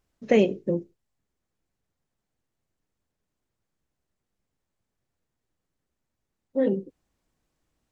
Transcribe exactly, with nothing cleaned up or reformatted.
Tempo. Hum.